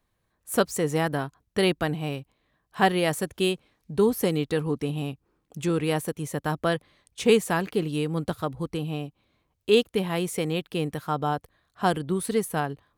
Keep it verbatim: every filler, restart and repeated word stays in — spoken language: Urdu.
سب سے زیادہ ترپن ہے ہر ریاست کے دو سینیٹر ہوتے ہیں جو ریاستی سطح پر چھ سال کے لیے منتخب ہوتے ہیں ایک تہائی سینیٹ کے انتخابات ہر دوسرے سال